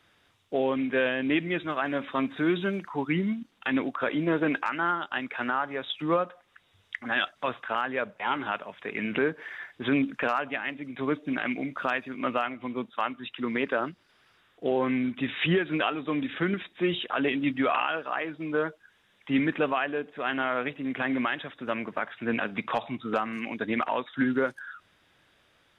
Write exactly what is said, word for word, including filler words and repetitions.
Und äh, neben mir ist noch eine Französin, Corinne, eine Ukrainerin, Anna, ein Kanadier, Stuart, und ein Australier, Bernhard, auf der Insel. Das sind gerade die einzigen Touristen in einem Umkreis, ich würde mal sagen, von so zwanzig Kilometern. Und die vier sind alle so um die fünfzig, alle Individualreisende, die mittlerweile zu einer richtigen kleinen Gemeinschaft zusammengewachsen sind. Also die kochen zusammen, unternehmen Ausflüge.